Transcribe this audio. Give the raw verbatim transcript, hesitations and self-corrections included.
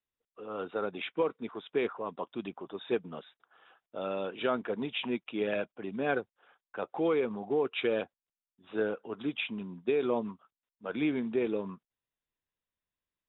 zaradi športnih uspehov, ampak tudi kot osebnost. Žan Karničnik je primer, kako je mogoče z odličnim delom, marljivim delom,